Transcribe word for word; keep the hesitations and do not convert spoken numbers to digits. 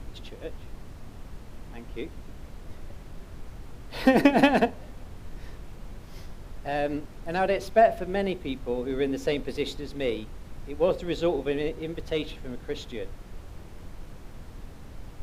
It's church. Thank you. um, and I'd expect for many people who are in the same position as me, it was the result of an invitation from a Christian.